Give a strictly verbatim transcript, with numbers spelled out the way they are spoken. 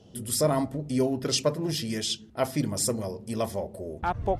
do sarampo e outras patologias, afirma Samuel Ilavoco. Há pouco